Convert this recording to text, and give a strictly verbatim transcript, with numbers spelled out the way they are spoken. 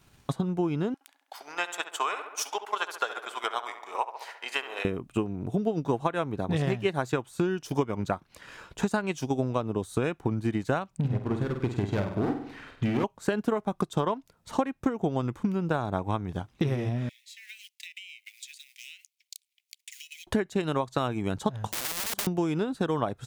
선보이는 국내 최초의 주거 프로젝트다 이렇게 소개를 하고 있고요. 이제 좀 홍보 문구가 화려합니다. 뭐 네. 세계에 다시 없을 주거 명작, 최상의 주거 공간으로서의 본질이자 내부를 음. 새롭게 제시하고 뉴욕 센트럴파크처럼 서리풀 공원을 품는다라고 합니다. 예. 호텔 체인으로 확장하기 위한 첫 네. 선보이는 새로운 라이프